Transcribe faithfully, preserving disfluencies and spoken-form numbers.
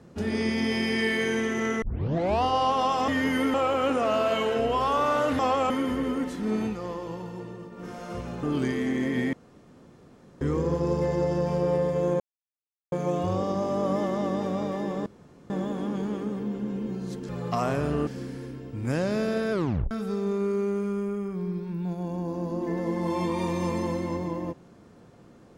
I'll never more.